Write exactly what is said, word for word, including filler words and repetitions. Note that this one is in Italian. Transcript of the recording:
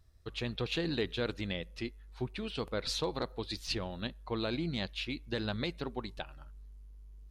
Centocelle Giardinetti fu chiuso per sovrapposizione con la linea C della metropolitana.